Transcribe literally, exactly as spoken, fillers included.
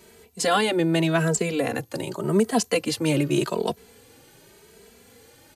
Ja se aiemmin meni vähän silleen, että niin kun, no mitäs tekisi mieli viikonloppu.